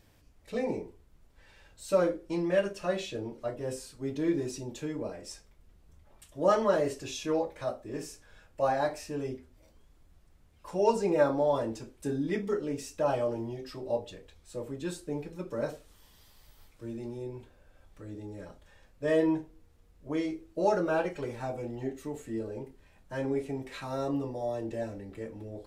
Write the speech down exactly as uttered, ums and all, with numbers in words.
Clinging. So in meditation, I guess we do this in two ways. One way is to shortcut this by actually causing our mind to deliberately stay on a neutral object. So if we just think of the breath, breathing in, breathing out, then we automatically have a neutral feeling and we can calm the mind down and get more